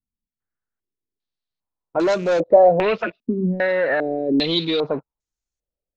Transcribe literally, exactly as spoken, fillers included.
मतलब क्या हो सकती है, अ, नहीं भी हो सकती।